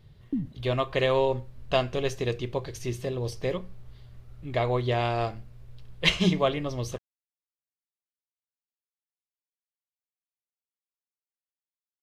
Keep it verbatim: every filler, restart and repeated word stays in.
Yo no creo tanto el estereotipo que existe el bostero. Gago ya igual y nos mostró.